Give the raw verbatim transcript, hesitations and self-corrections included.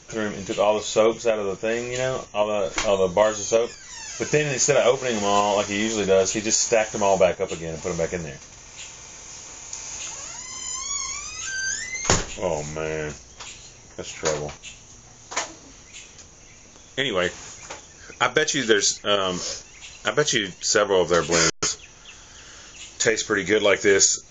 threw them and took all the soaps out of the thing, you know, all the all the bars of soap. But then instead of opening them all like he usually does, he just stacked them all back up again and put them back in there. Oh man, that's trouble. Anyway, I bet you there's, um, I bet you several of their blends taste pretty good like this.